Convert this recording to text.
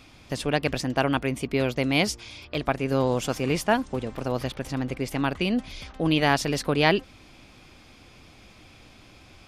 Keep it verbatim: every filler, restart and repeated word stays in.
censura que presentaron a principios de mes el Partido Socialista, cuyo portavoz es precisamente Cristian Martín, Unidas El Escorial